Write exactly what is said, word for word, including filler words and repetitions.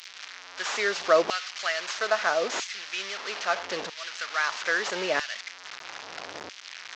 The Sears Roebuck plans for the house, conveniently tucked into one of the rafters in the attic.